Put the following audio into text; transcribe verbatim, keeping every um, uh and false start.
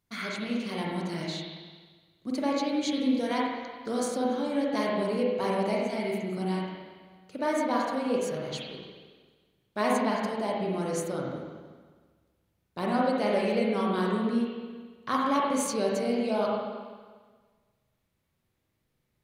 ترجمه کلماتش متوجه می شدیم دارد داستانهایی را درباره برادری تعریف می کند که بعضی وقتها یک سالش بود. بعضی وقتها در بیمارستان بود. بنا به دلایل نامعلومی اغلب به سیاتل یا